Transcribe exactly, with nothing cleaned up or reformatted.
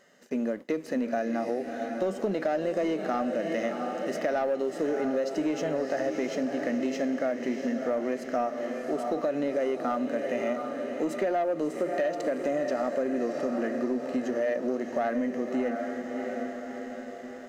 Finger tip से निकालना हो तो उसको निकालने का ये काम करते हैं। इसके अलावा दोस्तों जो इन्वेस्टिगेशन होता है पेशेंट की कंडीशन का, ट्रीटमेंट प्रोग्रेस का, उसको करने का ये काम करते हैं। उसके अलावा दोस्तों टेस्ट करते हैं जहाँ पर भी दोस्तों ब्लड ग्रुप की जो है वो रिक्वायरमेंट होती है।